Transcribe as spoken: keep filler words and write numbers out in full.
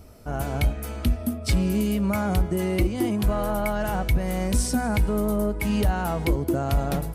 Te mandei embora pensando que ia voltar.